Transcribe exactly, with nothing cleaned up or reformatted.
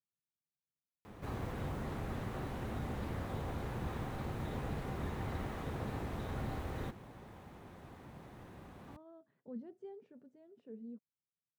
哦，我觉得坚持不坚持是一